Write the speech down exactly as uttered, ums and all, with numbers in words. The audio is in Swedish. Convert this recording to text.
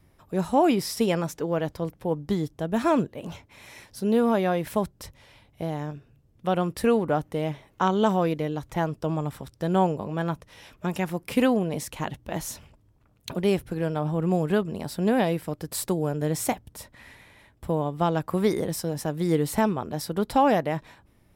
Och jag har ju senaste året hållit på att byta behandling. Så nu har jag ju fått eh, vad de tror då att det, alla har ju det latent om man har fått det någon gång. Men att man kan få kronisk herpes. Och det är på grund av hormonrubbningar. Så nu har jag ju fått ett stående recept på Valacovir, så, så här virushämmande. Så då tar jag det